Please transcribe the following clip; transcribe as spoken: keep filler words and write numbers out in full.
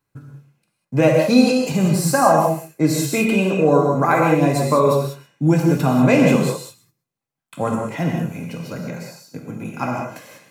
that he himself is speaking or writing, I suppose, with the tongue of angels. Or the pen of angels, I guess it would be. I don't know.